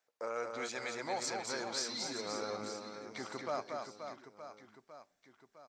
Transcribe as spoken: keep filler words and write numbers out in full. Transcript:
Euh, deuxième élément, c'est vrai aussi, euh, quelque part, quelque part, quelque part, quelque part, quelque part.